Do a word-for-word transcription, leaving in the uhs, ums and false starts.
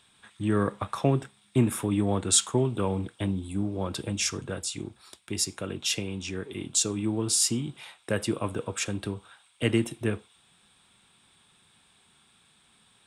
your account info, you want to scroll down and you want to ensure that you basically change your age. So you will see that you have the option to edit the